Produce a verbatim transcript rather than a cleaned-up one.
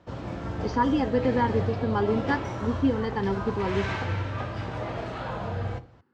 Esaldiak bete behar dituzten baldintzak wiki honetan aurkitu ahal dituzue.